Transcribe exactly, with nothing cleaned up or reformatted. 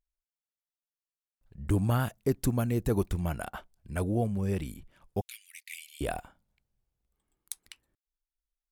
Nduma ĩtumanĩte gũtumana, naguo mweri ũkamũrĩka iria.